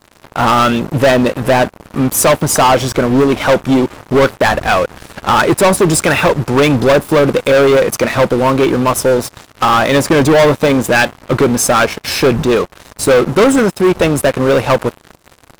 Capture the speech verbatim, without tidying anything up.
um, then that self-massage is going to really help you work that out. Uh, it's also just going to help bring blood flow to the area. It's going to help elongate your muscles, uh, and it's going to do all the things that a good massage should do. So those are the three things that can really help with